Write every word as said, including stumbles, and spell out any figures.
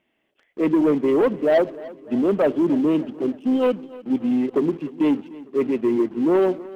And when they opted out, the members who remained continued with the committee stage, and they had no